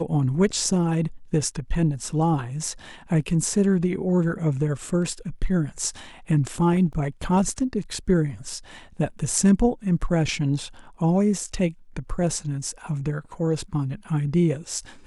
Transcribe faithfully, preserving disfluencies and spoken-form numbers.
on which side this dependence lies, I consider the order of their first appearance, and find by constant experience that the simple impressions always take the precedence of their correspondent ideas.